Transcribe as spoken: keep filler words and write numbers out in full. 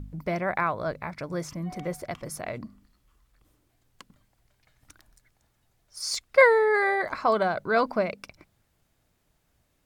better outlook after listening to this episode. Skirt! Hold up, real quick.